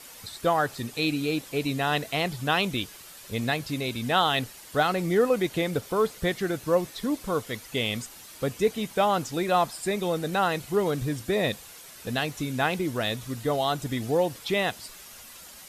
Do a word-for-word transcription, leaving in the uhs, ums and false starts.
starts in eighty-eight, eighty-nine, and ninety. In nineteen eighty-nine, Browning nearly became the first pitcher to throw two perfect games, but Dickie Thon's leadoff single in the ninth ruined his bid. The nineteen ninety Reds would go on to be world champs.